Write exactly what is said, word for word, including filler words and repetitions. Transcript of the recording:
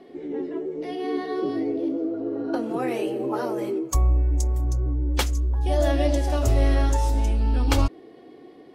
Amore, you wildin'. Your loving just gon' feel